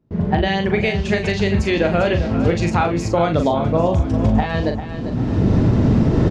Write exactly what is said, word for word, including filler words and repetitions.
And then we can transition to the hood, which is how we score on the long goal. And